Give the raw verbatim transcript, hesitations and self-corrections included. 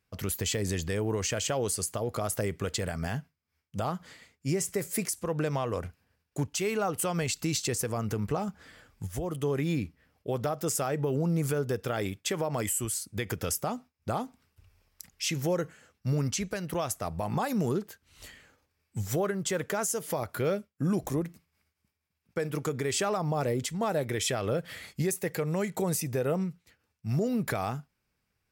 patru sute șaizeci de euro și așa o să stau, că asta e plăcerea mea, da? Este fix problema lor. Cu ceilalți oameni știți ce se va întâmpla? Vor dori odată să aibă un nivel de trai ceva mai sus decât ăsta, da? Și vor munci pentru asta. Ba mai mult, vor încerca să facă lucruri, pentru că greșeala mare aici, marea greșeală, este că noi considerăm munca